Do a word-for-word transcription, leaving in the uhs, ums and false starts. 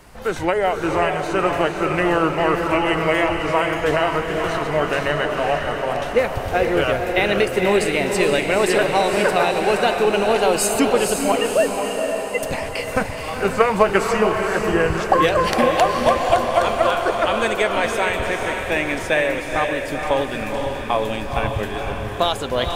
This layout design, instead of like the newer, more flowing layout design that they have, I think this is more dynamic and a lot more fun. Yeah, I agree yeah. with you. And it makes the noise again too. Like when I was here at Halloween time, it was not doing the noise. I was super disappointed, but it's back. It sounds like a seal at the end. Yeah. I'm, I'm going to give my scientific thing and say it was probably too cold in Halloween time for this. Possibly.